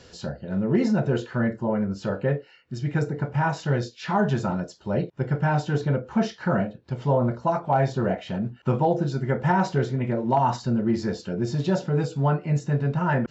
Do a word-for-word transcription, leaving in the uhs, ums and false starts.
circuit. And the reason that there's current flowing in the circuit is because the capacitor has charges on its plate. The capacitor is going to push current to flow in the clockwise direction. The voltage of the capacitor is going to get lost in the resistor. This is just for this one instant in time.